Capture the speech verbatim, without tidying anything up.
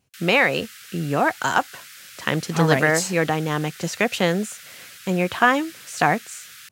Mary, you're up. Time to deliver right. your dynamic descriptions. And your time starts